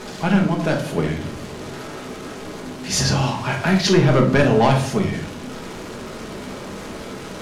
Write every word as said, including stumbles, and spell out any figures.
I don't want that for you. He says, oh, I actually have a better life for you.